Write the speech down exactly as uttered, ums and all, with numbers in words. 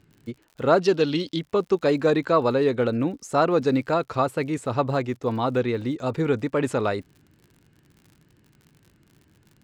ರಾಜ್ಯದಲ್ಲಿ ಇಪ್ಪತ್ತು ಕೈಗಾರಿಕಾ ವಲಯಗಳನ್ನು ಸಾರ್ವಜನಿಕ ಖಾಸಗಿ ಸಹಭಾಗಿತ್ವ ಮಾದರಿಯಲ್ಲಿ ಅಭಿವೃದ್ಧಿಪಡಿಸಲಾಯಿತು.